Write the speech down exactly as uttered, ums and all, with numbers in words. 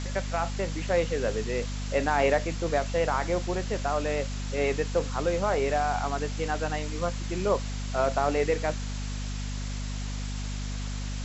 একটা ট্রাস্টের বিষয় এসে যাবে যে এ, না এরা কিন্তু ব্যবসায়ীরা আগেও করেছে, তাহলে এ, এদের তো ভালোই হয়, এরা আমাদের চেনা জানা ইউনিভার্সিটির লোক, আহ, তাহলে এদের কাছ